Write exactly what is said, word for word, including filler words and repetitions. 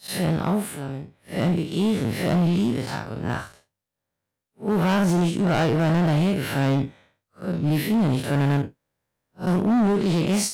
für ein Aufwärmen, für ein Begehren, für eine Liebe Tag und Nacht. Wo waren sie nicht überall übereinander hergefallen, konnten die Finger nicht voneinander, waren unmögliche Gäste.